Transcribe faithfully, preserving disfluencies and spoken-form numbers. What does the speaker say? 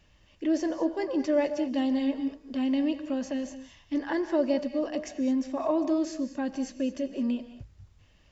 It was an open, interactive, dynam- dynamic process, an unforgettable experience for all those who participated in it.